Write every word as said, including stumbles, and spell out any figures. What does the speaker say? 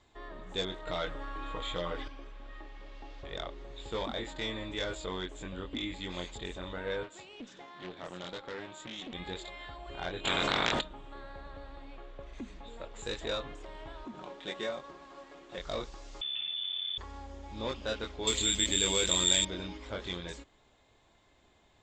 debit card for sure. Yeah, so I stay in India, so it's in rupees. You might stay somewhere else, you have another currency, you can just add it to the card. Success here. Now click here, check out. Note that the codes will be delivered online within thirty minutes.